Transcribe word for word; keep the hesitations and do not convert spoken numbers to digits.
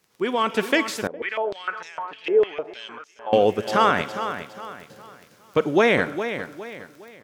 We want to fix them. We don't want to have to deal with them all the time. But where?